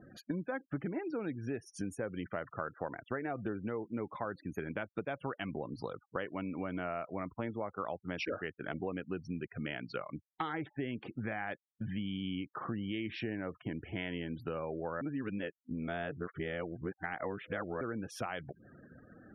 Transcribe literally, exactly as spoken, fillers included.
In fact, the command zone exists in seventy-five card formats. Right now, there's no no cards can sit in that, but that's where emblems live, right? When when uh, when a Planeswalker ultimately sure. creates an emblem, it lives in the command zone. I think that the creation of companions, though, were even that or in the sideboard.